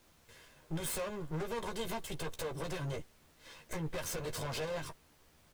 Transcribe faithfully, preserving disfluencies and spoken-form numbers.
Nous sommes le vendredi vingt-huit octobre dernier. Une personne étrangère